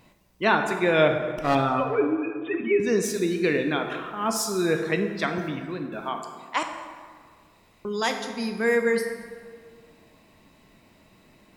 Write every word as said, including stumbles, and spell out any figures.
呀，这个呃，我最近认识了一个人呢、啊，他是很讲理论的哈。I would like to be very very